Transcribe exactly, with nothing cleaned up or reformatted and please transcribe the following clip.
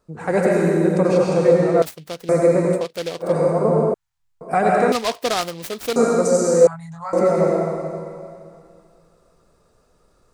من الحاجات اللي انت رشحتها لي ان انا استمتعت بيها جدا واتفرجت عليها اكتر من مره. هنتكلم اكتر عن المسلسل بس يعني دلوقتي انا